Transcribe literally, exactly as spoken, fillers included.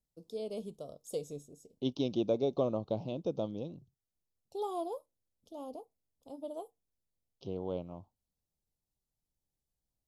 tú quieres y todo. Sí, sí, sí, sí. Y quien quita que conozca gente también. Claro, claro, es verdad. Qué bueno.